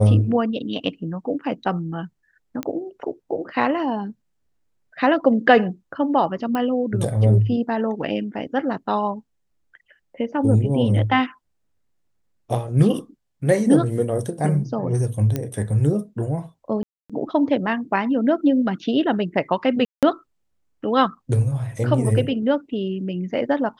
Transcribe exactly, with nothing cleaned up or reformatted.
chị Vâng. mua nhẹ nhẹ thì nó cũng phải tầm ờ, nó cũng cũng cũng khá là khá là cồng kềnh, không bỏ vào trong ba lô được, Dạ trừ vâng, phi ba lô của em phải rất là to. Thế xong rồi đúng cái gì nữa rồi. ta? Ờ, nước. Chị, Nãy giờ nước, mình mới nói thức đúng ăn, rồi. bây giờ còn thể phải có nước đúng không? Ừ, cũng không thể mang quá nhiều nước nhưng mà chỉ là mình phải có cái bình nước, đúng không? Đúng rồi, em Không nghĩ có cái thế. bình nước thì mình sẽ rất là